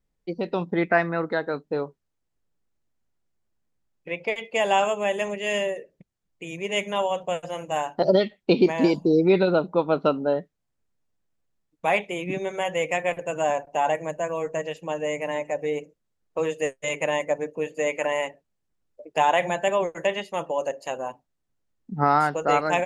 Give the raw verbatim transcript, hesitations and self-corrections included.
इसे तुम free time में और क्या करते हो? क्रिकेट के अलावा पहले मुझे टीवी देखना बहुत पसंद था। अरे टी, मैं टी, टीवी तो सबको पसंद है। भाई टीवी में मैं देखा करता था, तारक मेहता का उल्टा चश्मा देख रहे हैं कभी, कुछ देख रहे हैं कभी कुछ देख रहे हैं। तारक मेहता का उल्टा चश्मा बहुत अच्छा था। हाँ उसको तारक देखा